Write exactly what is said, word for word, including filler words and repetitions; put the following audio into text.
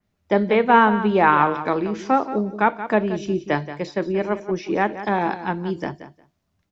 També va enviar al califa un cap kharigita que s'havia refugiat a Amida.